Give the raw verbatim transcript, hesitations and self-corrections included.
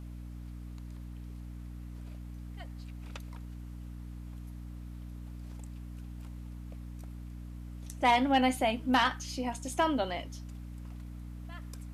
Then when I say mat, she has to stand on it.